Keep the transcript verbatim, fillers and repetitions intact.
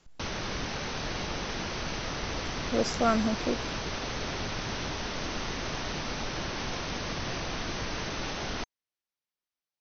Руслан тут.